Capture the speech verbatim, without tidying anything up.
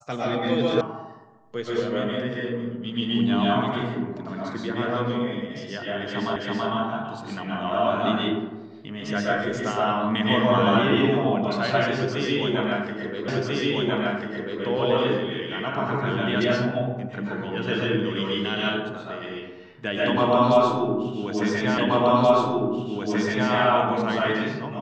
hasta el momento, pues obviamente mi, mi cuñado, que, que también estoy viajando, me decía, esa semana, pues enamorado de Madrid, y me decía que está mejor Madrid o Buenos Aires, eso sí, o en Quebec, eso sí, o en Quebec, todo le gana, porque al final del día es como, entre comillas, el original, o sea, de, de ahí toma toda su, su esencia, toma toda su, su esencia Buenos Aires, ¿no?